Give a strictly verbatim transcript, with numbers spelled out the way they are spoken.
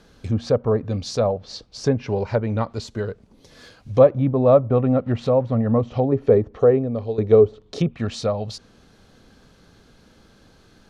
who separate themselves, sensual, having not the Spirit. But ye beloved, building up yourselves on your most holy faith, praying in the Holy Ghost, keep yourselves